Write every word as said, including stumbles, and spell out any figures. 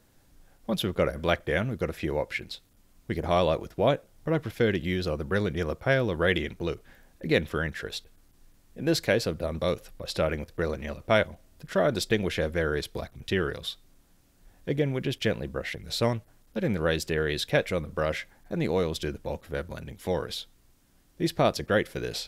Once we've got our black down, we've got a few options. We could highlight with white, but I prefer to use either Brilliant Yellow Pale or Radiant Blue, again for interest. In this case I've done both, by starting with Brilliant Yellow Pale, to try and distinguish our various black materials. Again, we're just gently brushing this on, letting the raised areas catch on the brush, and the oils do the bulk of our blending for us. These parts are great for this,